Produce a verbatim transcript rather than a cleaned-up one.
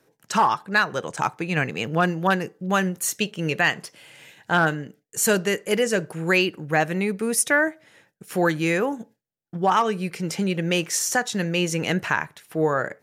talk, not little talk, but you know what I mean? One, one, one speaking event. Um, so that it is a great revenue booster for you while you continue to make such an amazing impact for